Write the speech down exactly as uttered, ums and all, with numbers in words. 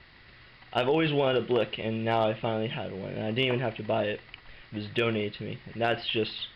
I've always wanted a Blick, and now I finally had one, and I didn't even have to buy it. It was donated to me, and that's just